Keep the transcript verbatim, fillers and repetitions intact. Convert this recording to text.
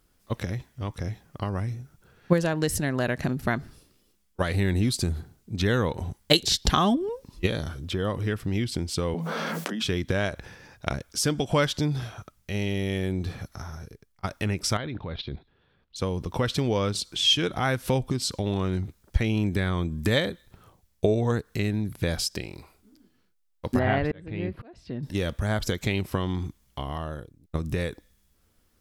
Okay. Okay. All right. Where's our listener letter coming from? Right here in Houston. Gerald. H-Tone? Yeah. Gerald here from Houston. So appreciate that. Uh, simple question and uh, an exciting question. So the question was, should I focus on paying down debt or investing? Well, perhaps that is that came, a good question. Yeah, perhaps that came from our you know, debt